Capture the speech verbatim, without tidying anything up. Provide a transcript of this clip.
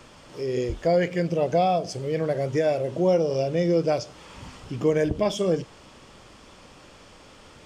Eh, cada vez que entro acá se me viene una cantidad de recuerdos, de anécdotas, y con el paso del